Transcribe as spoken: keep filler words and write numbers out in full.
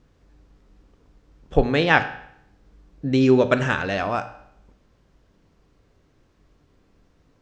ผมไม่อยากดีลกับปัญหาแล้วอะ